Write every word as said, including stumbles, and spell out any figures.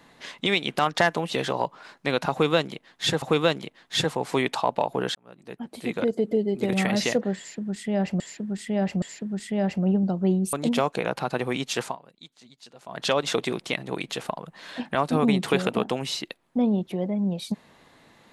因为你当粘东西的时候，那个他会问你是否会问你是否赋予淘宝或者什么你的啊，对这个对对对对对对，那个权限，然后是不是是不是要什么？是不是要什么？是不是要什么用到微信？你只要给了他，他就会一直访问，一直一直的访问，只要你手机有电，他就会一直访问，然后他会给你推很多那你觉得，东西。那你觉得你是？